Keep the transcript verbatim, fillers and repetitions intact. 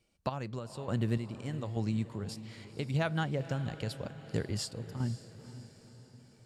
Body, blood, soul, and divinity in the Holy Eucharist. If you have not yet done that, guess what? There is still time.